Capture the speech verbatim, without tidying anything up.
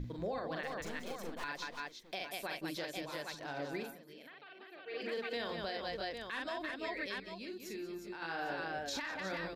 more when I did get to watch X, like we just just uh, recently. And I thought it was a really good film, but but I'm over here in the YouTube uh, chat room